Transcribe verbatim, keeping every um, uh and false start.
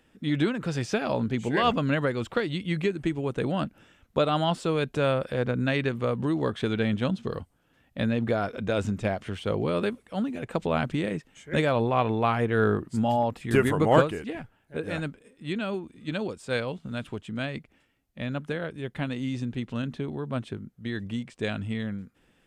You're doing it because they sell and people sure. love them and everybody goes crazy. You, you give the people what they want. But I'm also at uh, at a Native uh, Brew Works the other day in Jonesboro, and they've got a dozen taps or so. Well, they've only got a couple of I P As. Sure. They got a lot of lighter, maltier beer. Different market. Yeah. yeah. And, the, you know you know what sells, and that's what you make. And up there, they're kind of easing people into it. We're a bunch of beer geeks down here, and